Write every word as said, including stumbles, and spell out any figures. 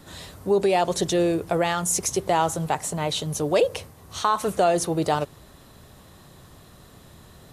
we'll be able to do around sixty thousand vaccinations a week. Half of those will be done